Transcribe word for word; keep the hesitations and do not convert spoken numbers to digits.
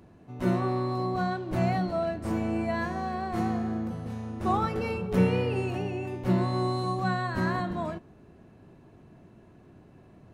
Tua melodia põe em mim tua harmonia.